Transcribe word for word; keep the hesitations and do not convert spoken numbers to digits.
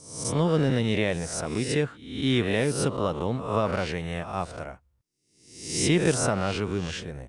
основаны на нереальных событиях и являются плодом воображения автора. Все персонажи вымышлены.